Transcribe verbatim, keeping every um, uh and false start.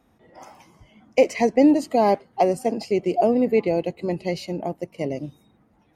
It has been described as essentially the only video documentation of the killing.